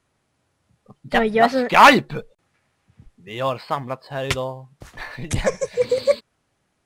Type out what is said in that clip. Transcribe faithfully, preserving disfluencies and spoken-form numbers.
Jävla ja, så... Skype! Vi har samlats här idag.